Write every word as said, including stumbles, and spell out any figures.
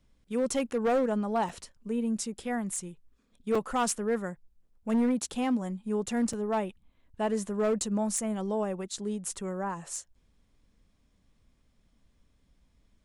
You will take the road on the left, leading to Carency. You will cross the river. When you reach Camblin, you will turn to the right. That is the road to Mont Saint Eloi, which leads to Arras.